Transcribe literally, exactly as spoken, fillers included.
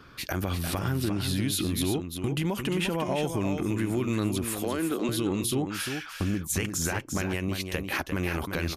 einfach ja, wahnsinnig, wahnsinnig süß, süß und, so. und so. Und die mochte und die mich mochte aber auch. Und, und, und wir wurden dann so Freunde und so und so. Und mit sechs sagt man ja nicht, da hat man ja noch gar nicht